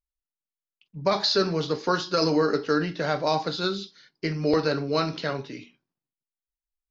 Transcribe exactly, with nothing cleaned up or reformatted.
Buxton was the first Delaware attorney to have offices in more than one county.